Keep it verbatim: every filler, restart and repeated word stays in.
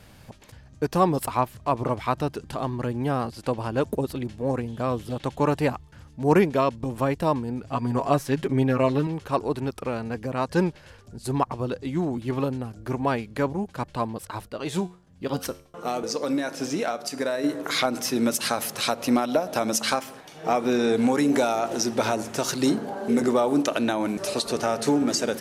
እታ መጽሐፍ ኣብ ረብሓታት ተኣምረኛ ዝተባሃለ ቆጽሊ ሞሪንጋ ዘተኮረት እያ ሞሪንጋ በቫይታሚን አሚኖ አሲድ ሚነራልን ካልኦት ንጥረ ነገራትን ዝማዕበለ እዩ ይብለና ግርማይ ገብሩ ካብታ መጽሐፍ ጠቂሱ ይቀጽል ኣብ ዝቕንያት እዚ ኣብ ትግራይ ሓንቲ መጽሐፍ ተሓቲማላ ታ መጽሐፍ ኣብ ሞሪንጋ ዝበሃል ተኽሊ ምግባውን ጥዕናውን ትሕዝቶታቱ መሰረት